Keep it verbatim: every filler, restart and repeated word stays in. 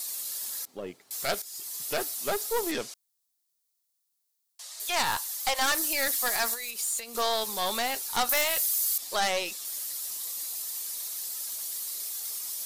Like, that's, that's, that's really a... Yeah, and I'm here for every single moment of it. Like,